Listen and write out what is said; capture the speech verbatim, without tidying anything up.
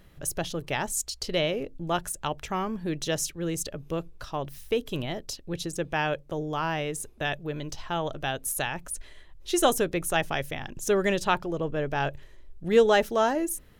a special guest today, Lux Alptraum, who just released a book called Faking It, which is about the lies that women tell about sex. She's also a big sci-fi fan. So we're going to talk a little bit about real-life lies